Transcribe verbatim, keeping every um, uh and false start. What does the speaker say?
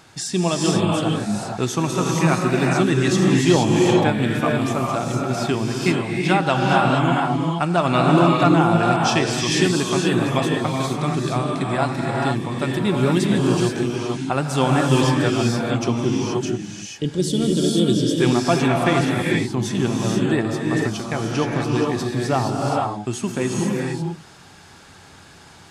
La violenza. Sono state create delle zone di esclusione, che in termini fa abbastanza impressione, che già da un anno andavano ad allontanare l'accesso sia delle favela, ma anche soltanto di, anche di altri quartieri importanti di Rio rispetto ai giochi, alla zona dove si terranno i giochi olimpici. È impressionante vedere, esiste una pagina Facebook che vi consiglio di andare a vedere, basta cercare Giocos de Esclusão su Facebook.